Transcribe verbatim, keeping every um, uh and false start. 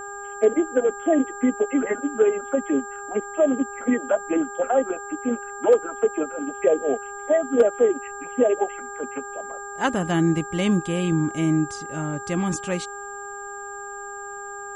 And if there were twenty people, and if they were infections, we strongly believe that there is connivance between those infections and the C I O. As we are saying, the C I O should protect someone. Other than the blame game and uh, demonstration,